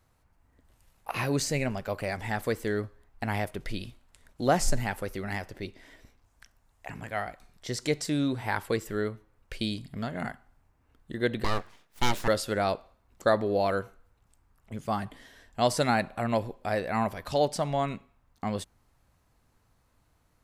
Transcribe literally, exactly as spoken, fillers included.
I was thinking, I'm like, okay, I'm halfway through and I have to pee. Less than halfway through and I have to pee. And I'm like, all right, just get to halfway through, pee. I'm like, all right, you're good to go. Finish the rest of it out. Grab a water. You're fine. And all of a sudden, I I don't know I, I don't know if I called someone. I was